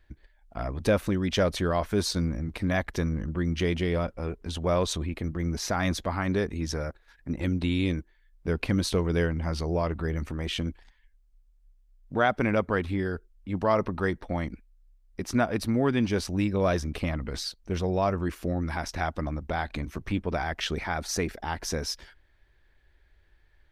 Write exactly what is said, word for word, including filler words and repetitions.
uh, we'll definitely reach out to your office and, and connect and, and bring J J uh, uh, as well, so he can bring the science behind it. He's a an M D and they're a chemist over there and has a lot of great information. Wrapping it up right here, you brought up a great point. It's not, it's more than just legalizing cannabis. There's a lot of reform that has to happen on the back end for people to actually have safe access